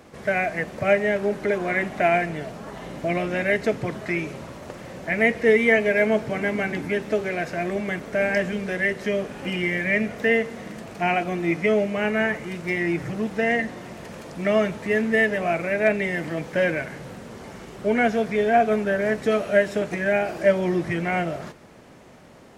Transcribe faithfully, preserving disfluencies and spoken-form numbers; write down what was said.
España cumple cuarenta años por los derechos por ti. En este día queremos poner manifiesto que la salud mental es un derecho inherente a la condición humana y que disfrute no entiende de barreras ni de fronteras. Una sociedad con derechos es sociedad evolucionada.